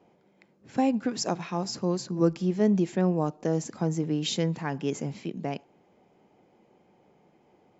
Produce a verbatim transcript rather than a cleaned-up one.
five groups of households were given different waters conservation targets and feedback